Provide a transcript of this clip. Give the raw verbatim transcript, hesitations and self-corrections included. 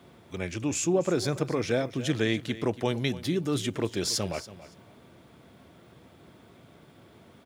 O Rio Grande do Sul apresenta projeto de lei que propõe medidas de proteção a